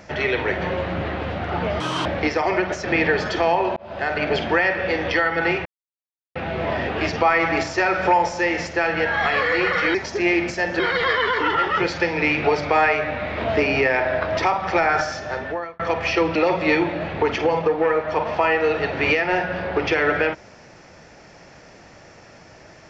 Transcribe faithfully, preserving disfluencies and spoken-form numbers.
Limerick. He's one hundred centimeters tall and he was bred in Germany. He's by the Selle Francais stallion I Need You, sixty-eight centimeters. Who interestingly was by the uh, top class and World Cup show Love You, which won the World Cup final in Vienna, which I remember.